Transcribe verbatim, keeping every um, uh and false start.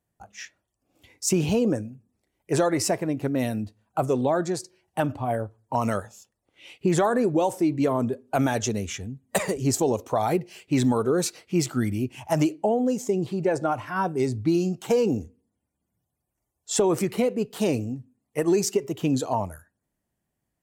much. See, Haman is already second in command of the largest empire on earth. He's already wealthy beyond imagination. He's full of pride. He's murderous. He's greedy. And the only thing he does not have is being king. So if you can't be king, at least get the king's honor.